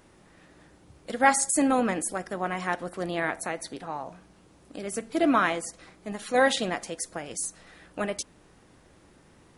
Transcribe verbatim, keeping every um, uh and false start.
It rests in moments like the one I had with Lanier outside Sweet Hall. It is epitomized in the flourishing that takes place when a